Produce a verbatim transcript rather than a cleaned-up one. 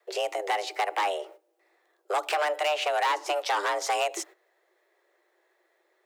जीत दर्ज कर पाई। मुख्यमंत्री शिवराज सिंह चौहान सहित